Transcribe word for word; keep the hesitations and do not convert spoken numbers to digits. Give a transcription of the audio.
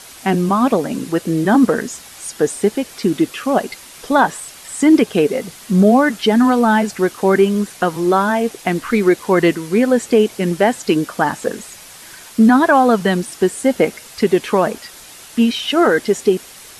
and modeling with numbers specific to Detroit, plus syndicated, more generalized recordings of live and pre-recorded real estate investing classes, not all of them specific to Detroit. Be sure to stay